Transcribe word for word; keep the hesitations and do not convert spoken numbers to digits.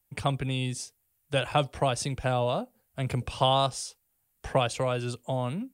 companies that have pricing power and can pass price rises on